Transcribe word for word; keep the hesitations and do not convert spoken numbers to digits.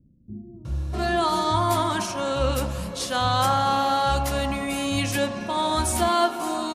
Blanche, chaque nuit je pense à vous.